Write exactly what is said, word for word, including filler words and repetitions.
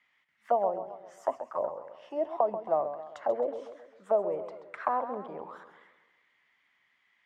Ddoe, seco, hirhoedlog, tywyll, fywyd, carnguwch.